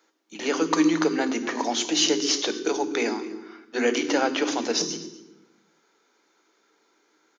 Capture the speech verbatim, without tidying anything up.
Il est reconnu comme l'un des plus grands spécialistes européens de la littérature fantastique.